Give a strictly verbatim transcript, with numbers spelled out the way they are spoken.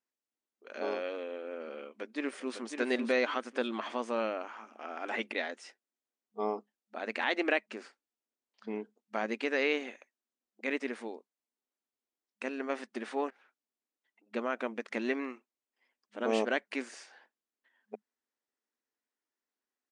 اه أه بديله الفلوس ومستني الباقي، حاطط المحفظة على هجري عادي. اه بعد كده عادي مركز. م. بعد كده ايه جالي تليفون، اتكلم بقى في التليفون، الجماعة كان بتكلمني فانا مش اه مركز.